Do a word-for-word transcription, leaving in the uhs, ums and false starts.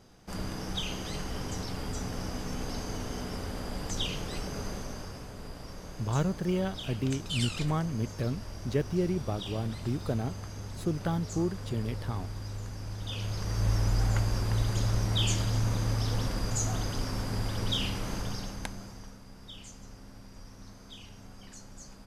ᱵᱷᱟᱨᱚᱛ ᱨᱮᱭᱟᱜ ᱟᱹᱰᱤ ᱧᱩᱛᱩᱢᱟᱱ ᱢᱤᱫᱴᱟᱝ ᱡᱟᱹᱛᱤᱭᱟᱹᱨᱤ ᱵᱟᱜᱽᱣᱟᱱ ᱦᱩᱭᱩᱜ ᱠᱟᱱᱟ ᱥᱩᱞᱛᱟᱱᱯᱩᱨ ᱪᱮᱬᱮ ᱴᱷᱟᱣ ᱾